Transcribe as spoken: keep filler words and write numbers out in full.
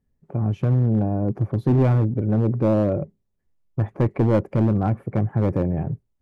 فعشان آه، تفاصيل يعني البرنامج ده محتاج كده أتكلم معاك في كام حاجة تاني يعني.